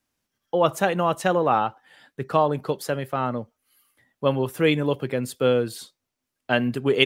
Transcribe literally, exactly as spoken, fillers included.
Oh, I tell you, no, I tell a lie. The Carling Cup semi-final when we were three nil up against Spurs, and we